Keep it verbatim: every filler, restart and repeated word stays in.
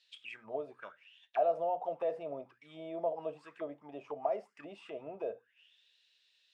de música, elas não acontecem muito. E uma notícia que eu vi que me deixou mais triste ainda